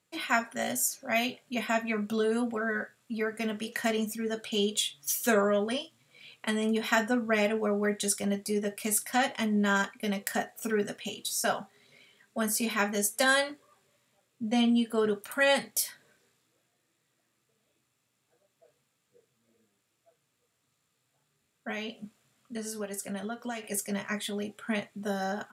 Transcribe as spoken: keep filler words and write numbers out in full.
have this, right? You have your blue where you're going to be cutting through the page thoroughly. And then you have the red where we're just going to do the kiss cut and not going to cut through the page. So once you have this done, then you go to print. Right? This is what it's going to look like. It's going to actually print the